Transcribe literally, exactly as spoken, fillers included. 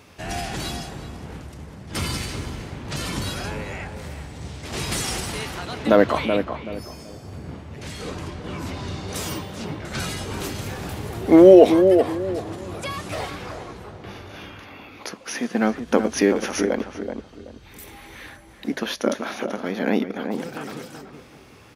ダメかダメかダメか。おお属性で殴った方が強いね、さすがに。意図した戦いじゃないよな。